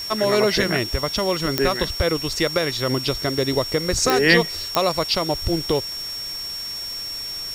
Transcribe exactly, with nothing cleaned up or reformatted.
Facciamo velocemente, facciamo velocemente. Tanto spero tu stia bene, ci siamo già scambiati qualche messaggio. Sì. Allora facciamo appunto